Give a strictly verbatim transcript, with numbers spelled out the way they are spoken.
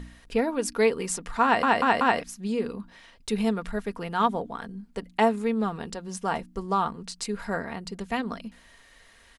Pierre was greatly surprised by his view, to him a perfectly novel one, that every moment of his life belonged to her and to the family.